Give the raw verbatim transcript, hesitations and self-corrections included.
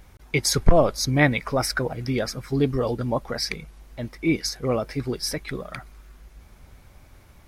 It supports many classical ideas of liberal democracy and is relatively secular.